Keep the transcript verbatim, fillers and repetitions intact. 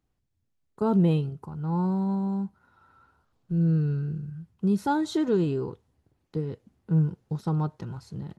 がメインかな。うん。に、さん種類をで、うん、収まってますね。